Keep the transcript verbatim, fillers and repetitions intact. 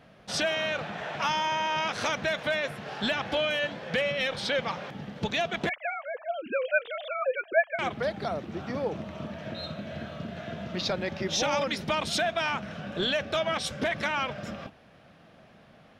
שר אחת אפס להפועל באר שבע. פוגע בפקר. פקר, בדיוק. משנה כיוון. שער מספר שבע לתומש פקארט.